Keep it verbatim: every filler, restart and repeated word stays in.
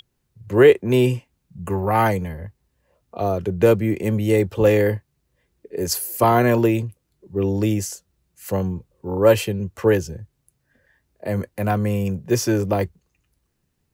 Brittney Griner, uh, the W N B A player, is finally released from Russian prison. And, and I mean, this is like